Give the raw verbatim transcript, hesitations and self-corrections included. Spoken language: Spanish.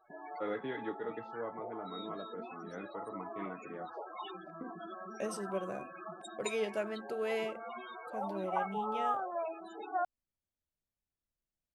La verdad que yo, yo creo que eso va más de la mano a la personalidad del perro más que en la crianza. Eso es verdad. Porque yo también tuve, cuando era niña,